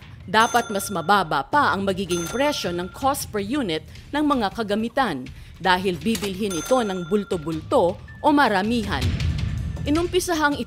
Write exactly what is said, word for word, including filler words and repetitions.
Dapat mas mababa pa ang magiging presyo ng cost per unit ng mga kagamitan dahil bibilhin ito ng bulto-bulto o maramihan. Inumpisahang